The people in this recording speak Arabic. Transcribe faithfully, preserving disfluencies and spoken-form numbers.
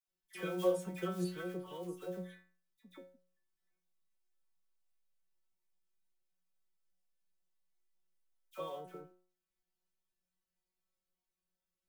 الكلام ده اصلا كلام مش منطق خالص يعني. اه اه